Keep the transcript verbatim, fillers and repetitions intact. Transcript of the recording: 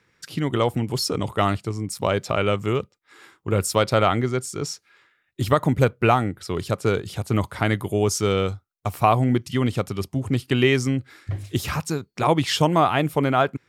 ins Kino gelaufen und wusste noch gar nicht, dass es ein Zweiteiler wird oder als Zweiteiler angesetzt ist. Ich war komplett blank. So. Ich hatte, ich hatte noch keine große Erfahrung mit Dune. Ich hatte das Buch nicht gelesen. Ich hatte, glaube ich, schon mal einen von den alten